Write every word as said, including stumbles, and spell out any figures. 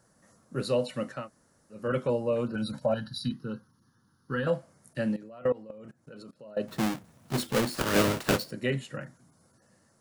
results from a the vertical load that is applied to seat the rail and the lateral load that is applied to displace the rail and test the gauge strength.